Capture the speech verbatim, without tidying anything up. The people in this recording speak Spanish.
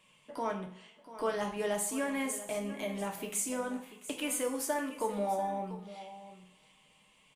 con, con las violaciones en, en la ficción es que se usan como